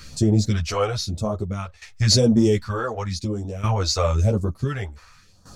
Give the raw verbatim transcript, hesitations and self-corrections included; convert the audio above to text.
He's going to join us and talk about his N B A career, what he's doing now as uh, the head of recruiting